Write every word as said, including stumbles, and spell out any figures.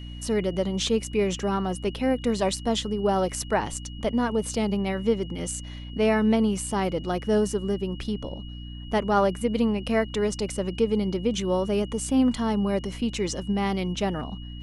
asserted that in Shakespeare's dramas the characters are specially well expressed, that notwithstanding their vividness, they are many-sided like those of living people, that while exhibiting the characteristics of a given individual, they at the same time wear the features of man in general.